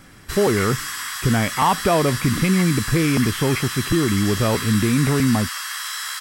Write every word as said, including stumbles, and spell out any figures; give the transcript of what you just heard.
employer, can I opt out of continuing to pay into Social Security without endangering my